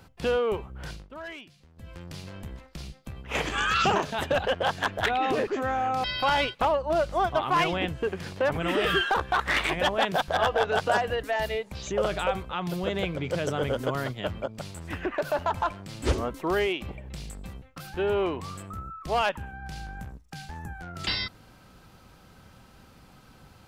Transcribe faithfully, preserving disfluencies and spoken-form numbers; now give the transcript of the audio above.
two, three. Go, Crow! Fight! Oh, look, look, the oh, fight! I'm gonna win. I'm gonna win. I'm gonna win. Oh, there's a size advantage. See, look, I'm I'm winning because I'm ignoring him. On three, two, one.